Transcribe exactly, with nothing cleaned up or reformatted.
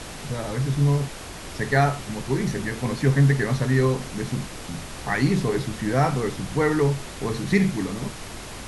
O sea, a veces uno se queda, como tú dices, yo he conocido gente que no ha salido de su país o de su ciudad o de su pueblo o de su círculo, ¿no?